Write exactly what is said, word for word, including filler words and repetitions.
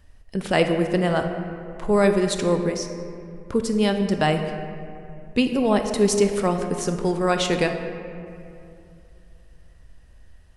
and flavour with vanilla. Pour over the strawberries. Put in the oven to bake. Beat the whites to a stiff froth with some pulverised sugar.